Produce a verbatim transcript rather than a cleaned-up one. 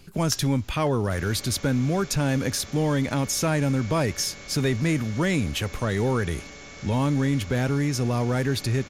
wants to empower riders to spend more time exploring outside on their bikes, so they've made range a priority. Long-range batteries allow riders to hit